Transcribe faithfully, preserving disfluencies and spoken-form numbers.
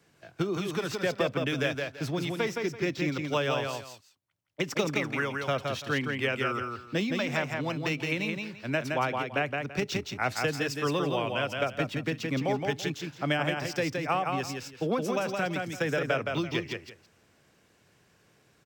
Who, who's going to step up and do that? Because when you face good pitching in the playoffs, it's going to be real tough to string together. Now, you may have one big inning, and that's why I get back to the pitching. I've said this for a little while now. It's about pitching, pitching, and more pitching. I mean, I hate to state the obvious, but when's the last time you can say that about a Blue Jay?